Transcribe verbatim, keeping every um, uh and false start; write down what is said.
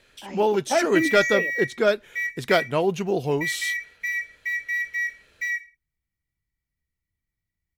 Well, it's true. It's got the it's got it's got knowledgeable hosts.